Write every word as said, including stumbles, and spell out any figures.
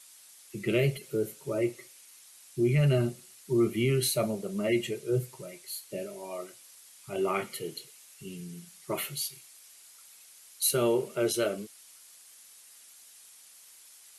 a great earthquake. We're going to review some of the major earthquakes that are highlighted in prophecy. So as a